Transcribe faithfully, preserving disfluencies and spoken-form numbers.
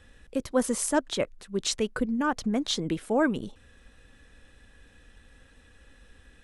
It was a subject which they could not mention before me.